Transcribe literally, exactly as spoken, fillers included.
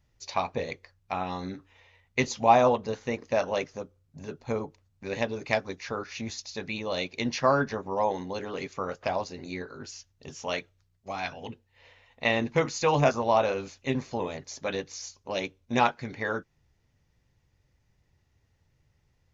topic. Um, it's wild to think that like the the Pope, the head of the Catholic Church, used to be like in charge of Rome literally for a thousand years. It's like wild. And the Pope still has a lot of influence, but it's like not compared